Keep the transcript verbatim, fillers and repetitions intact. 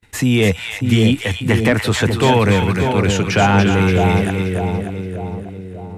Di, di, del terzo settore, il settore sociale.